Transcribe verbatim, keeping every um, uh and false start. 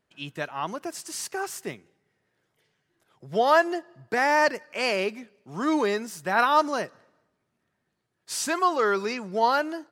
eat that omelet. That's disgusting. One bad egg ruins that omelet. Similarly, one